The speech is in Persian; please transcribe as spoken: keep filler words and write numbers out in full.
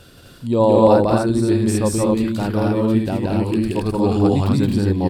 یا بر اساس حساب اینکه قراره در واقع اتفاق روحانی تو زندگی ما